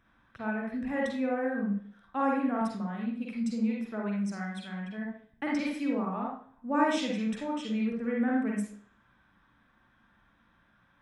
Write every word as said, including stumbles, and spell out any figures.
Clara, compared to your own, are you not mine? He continued, throwing his arms round her. And if you are, why should you torture me with the remembrance